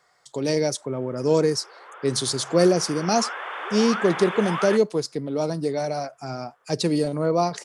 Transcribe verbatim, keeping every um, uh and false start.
colegas, colaboradores, en sus escuelas y demás. Y cualquier comentario, pues que me lo hagan llegar a, a h villanueva